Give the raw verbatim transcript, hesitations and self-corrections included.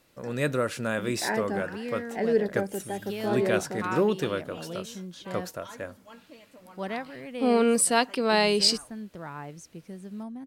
Un iedrošināja visu to gadu, pat, kad likās, ka ir grūti vai kaut kas tāds, kaut kas tāds, jā. Un saki, vai šis...